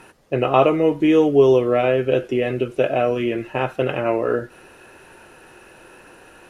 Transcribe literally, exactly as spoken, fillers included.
An automobile will arrive at the end of the alley in half an hour.